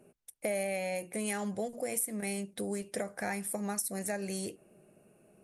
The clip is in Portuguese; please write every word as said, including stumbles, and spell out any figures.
é, ganhar um bom conhecimento e trocar informações ali